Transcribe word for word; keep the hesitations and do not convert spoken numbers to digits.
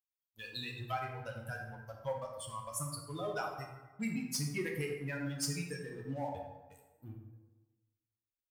le, le varie modalità di Mortal Kombat sono abbastanza collaudate, quindi sentire che ne hanno inserite delle nuove